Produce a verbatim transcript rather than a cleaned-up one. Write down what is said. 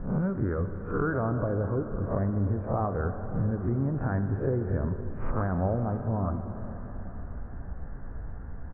Pinocchio, spurred on by the hope of finding his father and of being in time to save him, swam all night long.